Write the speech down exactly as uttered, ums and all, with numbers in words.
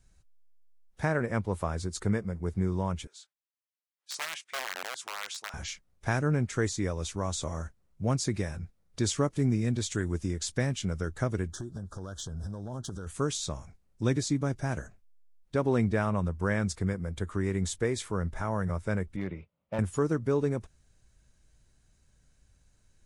Pattern amplifies its commitment with new launches. Slash P R S wire slash Pattern and Tracy Ellis Ross are, once again, disrupting the industry with the expansion of their coveted Treatment collection and the launch of their first song, Legacy by Pattern. Doubling down on the brand's commitment to creating space for empowering authentic beauty, and further building up